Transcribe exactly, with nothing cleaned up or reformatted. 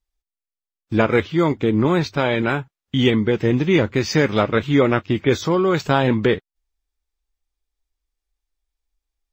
La región que no está en A, y en B tendría que ser la región aquí que solo está en B.